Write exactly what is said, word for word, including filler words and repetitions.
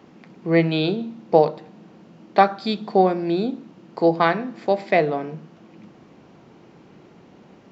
Renee bought Takikomi Gohan for Fallon